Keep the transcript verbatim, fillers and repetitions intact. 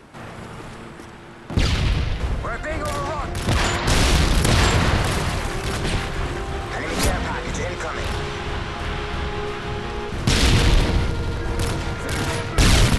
We're being overrun! Enemy care package incoming.